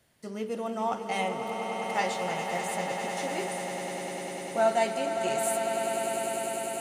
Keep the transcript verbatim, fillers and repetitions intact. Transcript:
Delivered or not, and occasionally they send a picture with. Well, they did this